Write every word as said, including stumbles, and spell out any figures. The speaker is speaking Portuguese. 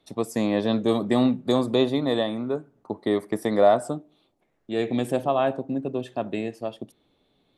Tipo assim, a gente deu, deu, um, deu uns beijinhos nele ainda, porque eu fiquei sem graça. E aí eu comecei a falar, ai, tô com muita dor de cabeça, eu acho que eu